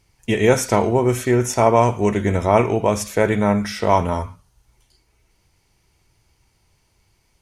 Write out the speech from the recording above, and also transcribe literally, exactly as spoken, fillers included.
Ihr erster Oberbefehlshaber wurde Generaloberst Ferdinand Schörner.